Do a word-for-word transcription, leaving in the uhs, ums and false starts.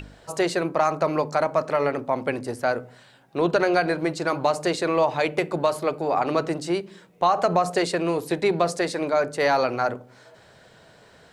Station ప్రాంతంలో కరపత్రాలను పంపిణీ చేశారు. నూతనంగా నిర్మించిన బస్ స్టేషన్లో హైటెక్ బస్సులకు అనుమతించి పాత బస్ స్టేషన్ను సిటీ బస్ స్టేషన్గా చేయాలన్నారు.